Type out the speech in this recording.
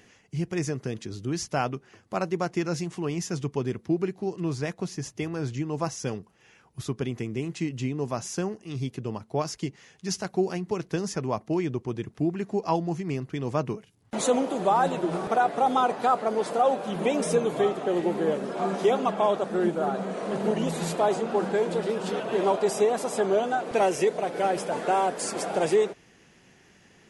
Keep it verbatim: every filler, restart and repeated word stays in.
e representantes do Estado para debater as influências do poder público nos ecossistemas de inovação. O superintendente de inovação, Henrique Domakoski, destacou a importância do apoio do poder público ao movimento inovador. Isso é muito válido para marcar, para mostrar o que vem sendo feito pelo governo, que é uma pauta prioridade. E por isso se faz importante a gente enaltecer essa semana, trazer para cá startups, trazer...